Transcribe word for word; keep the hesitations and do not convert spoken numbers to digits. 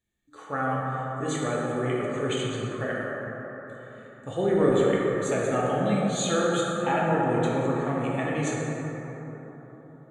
crown this rivalry of Christians in prayer. The Holy Rosary, besides not only serves admirably to overcome the enemies of